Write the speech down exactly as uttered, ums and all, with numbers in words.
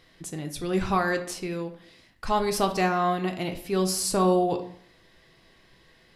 And it's really hard to calm yourself down, and it feels so